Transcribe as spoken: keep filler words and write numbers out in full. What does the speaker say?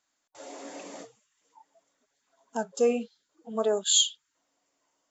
а ты умрешь